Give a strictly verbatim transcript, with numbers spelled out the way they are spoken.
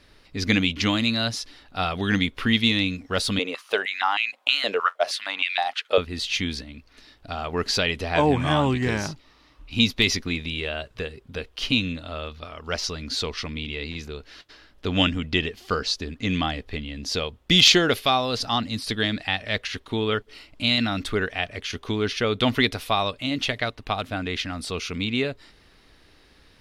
is going to be joining us. Uh, we're going to be previewing WrestleMania thirty-nine and a WrestleMania match of his choosing. Uh, we're excited to have oh, him on because yeah. he's basically the uh, the the king of uh, wrestling social media. He's the the one who did it first, in, in my opinion. So be sure to follow us on Instagram at Extra Cooler and on Twitter at Extra Cooler Show. Don't forget to follow and check out the Pod Foundation on social media.